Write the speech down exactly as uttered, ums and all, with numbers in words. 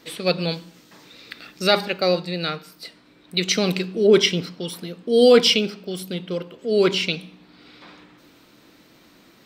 в одном. Завтракала в двенадцать. Девчонки, очень вкусный, очень вкусный торт, очень.